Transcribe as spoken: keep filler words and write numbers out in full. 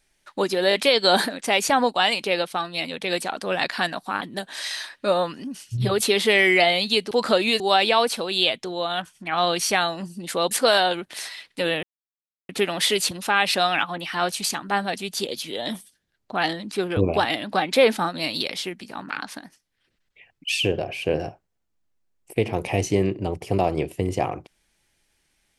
我觉得这个在项目管理这个方面，就这个角度来看的话，那，嗯，尤其是人一多不可预多，要求也多，然后像你说测，就是这种事情发生，然后你还要去想办法去解决，管就是对，管管这方面也是比较麻烦。是的，是的，非常开心能听到你分享